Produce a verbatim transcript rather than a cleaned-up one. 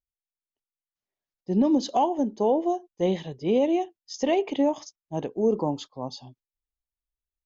De nûmers elf en tolve degradearje streekrjocht nei de oergangsklasse.